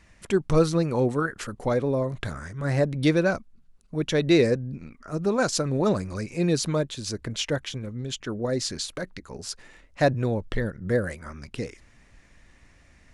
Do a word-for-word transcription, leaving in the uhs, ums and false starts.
After puzzling over it for quite a long time, I had to give it up, which I did, the less unwillingly, inasmuch as the construction of Mister Weiss's spectacles had no apparent bearing on the case.